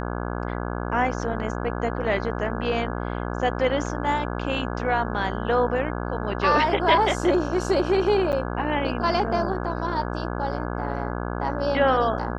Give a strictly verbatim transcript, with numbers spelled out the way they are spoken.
Ay, son espectaculares, yo también. O sea, tú eres una K-drama lover como yo. Algo así, sí. ¿Y Ay, cuáles te no. gustan más a ti? ¿Cuáles estás estás viendo Yo, ahorita?